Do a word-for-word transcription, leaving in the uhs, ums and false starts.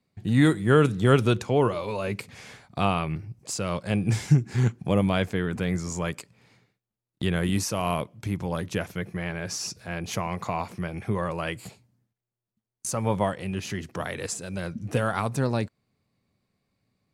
You you're you're the Toro, like um so and one of my favorite things is like, you know, you saw people like Jeff McManus and Sean Kaufman who are like some of our industry's brightest, and they're they're out there like